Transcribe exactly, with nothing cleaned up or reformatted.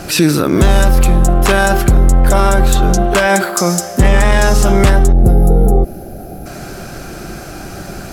Все заметки, детка, как же легко, незаметно.